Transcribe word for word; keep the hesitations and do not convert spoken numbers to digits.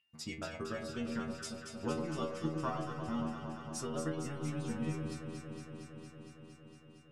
T-Bag Transmission, what you love to private, celebrity interviews or news.